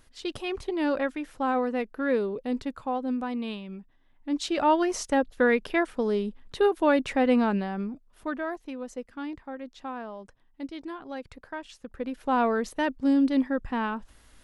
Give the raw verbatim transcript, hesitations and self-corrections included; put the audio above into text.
She came to know every flower that grew and to call them by name, and she always stepped very carefully to avoid treading on them, for Dorothy was a kind-hearted child and did not like to crush the pretty flowers that bloomed in her path.